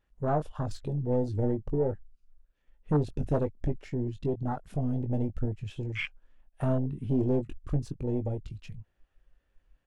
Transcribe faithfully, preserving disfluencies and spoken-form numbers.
Ralph Hoskin was very poor. His pathetic pictures did not find many purchasers, and he lived principally by teaching.